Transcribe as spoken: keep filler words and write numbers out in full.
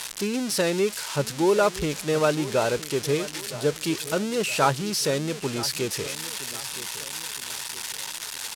तीन सैनिक हथगोला फेंकने वाली गारद के थे, जबकि अन्य शाही सैन्य पुलिस के थे।